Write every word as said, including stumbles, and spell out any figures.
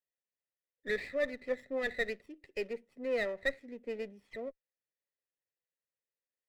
Le choix du classement alphabétique est destiné à en faciliter l'édition